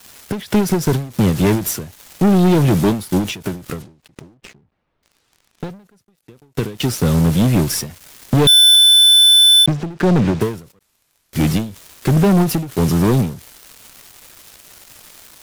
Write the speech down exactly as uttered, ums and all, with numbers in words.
Так что если сорняк не объявится, уже я в любом случае от этой прогулки получу. Однако спустя полтора часа он объявился. Я издалека наблюдая за людей, когда мой телефон зазвонил.